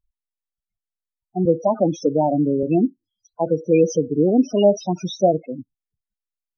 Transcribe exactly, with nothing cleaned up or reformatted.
Om de toekomst te garanderen, hat it T S C dringend ferlet fan fersterking.